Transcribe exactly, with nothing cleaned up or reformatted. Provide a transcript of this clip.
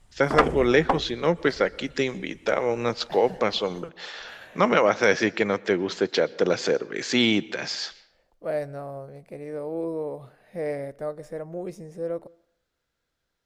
Estás algo lejos, si no, pues aquí te invitaba a unas copas, hombre. No me vas a decir que no te gusta echarte las cervecitas. Bueno, mi querido Hugo, eh, tengo que ser muy sincero